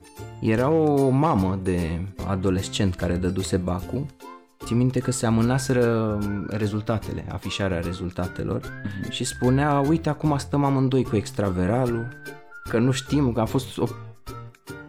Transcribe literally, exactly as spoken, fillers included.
Era o mamă de adolescent care dăduse bacul. Țin minte că se amânaseră rezultatele, afișarea rezultatelor uh-huh. și spunea, uite, acum stăm amândoi cu extraveralul, că nu știm, că a fost o